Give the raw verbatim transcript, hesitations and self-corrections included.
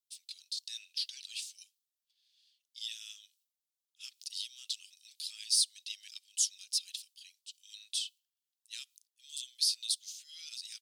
könnt. Denn stellt euch vor, ihr habt jemanden auch im Umkreis, mit dem ihr ab und zu mal Zeit verbringt. Und ihr habt immer so ein bisschen das Gefühl, also ihr habt